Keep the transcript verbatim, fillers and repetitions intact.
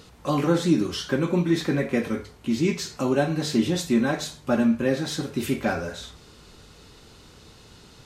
Els residus que no complisquen aquests requisits hauran de ser gestionats per empreses certificades.